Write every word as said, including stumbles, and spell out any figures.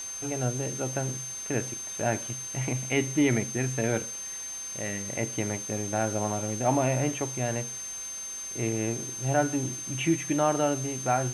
Genelde zaten klasiktir. Erkek etli yemekleri severim. E, et yemekleri de her zaman aramıydı. Ama en çok yani e, herhalde iki üç gün arda arda değil,